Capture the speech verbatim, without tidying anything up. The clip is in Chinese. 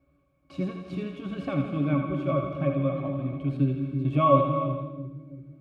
其实其实就是像你说的这样，不需要有太多的好朋友，就是只需要